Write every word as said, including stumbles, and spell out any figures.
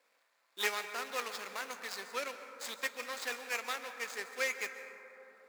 levantando a los hermanos que se fueron. Si usted conoce a algún hermano que se fue, que